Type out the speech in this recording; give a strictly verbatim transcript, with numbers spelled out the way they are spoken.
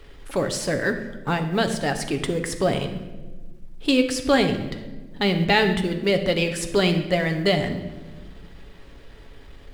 For, sir, I must ask you to explain. He explained. I am bound to admit that he explained there and then.